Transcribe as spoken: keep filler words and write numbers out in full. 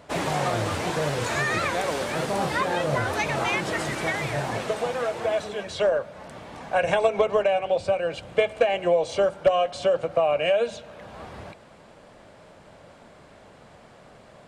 like a Manchester Terrier. The winner of Best in Surf at Helen Woodward Animal Center's fifth annual Surf Dog Surf-a-thon is